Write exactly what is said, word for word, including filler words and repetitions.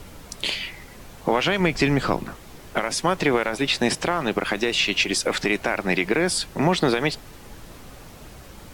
Уважаемая Екатерина Михайловна, рассматривая различные страны, проходящие через авторитарный регресс, можно заметить